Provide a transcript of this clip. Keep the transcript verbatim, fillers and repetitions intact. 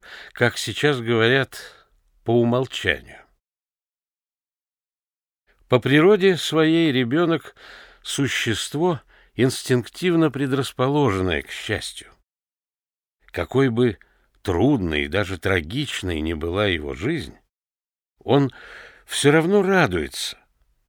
как сейчас говорят, по умолчанию. По природе своей ребенок — существо, инстинктивно предрасположенное к счастью. Какой бы трудной и даже трагичной ни была его жизнь, он все равно радуется,